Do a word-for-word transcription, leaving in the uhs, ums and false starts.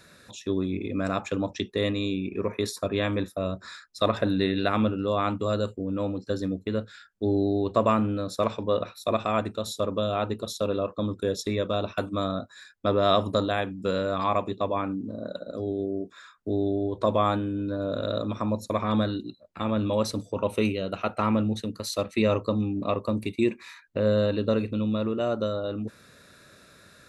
الماتش وما يلعبش الماتش التاني، يروح يسهر يعمل. فصراحة اللي اللي عمل اللي هو عنده هدف وان هو ملتزم وكده. وطبعا صلاح بقى صلاح قعد يكسر بقى قعد يكسر الارقام القياسية بقى لحد ما ما بقى افضل لاعب عربي طبعا. و وطبعا محمد صلاح عمل عمل مواسم خرافية. ده حتى عمل موسم كسر فيه ارقام ارقام كتير، آه، لدرجة ان هم قالوا لا ده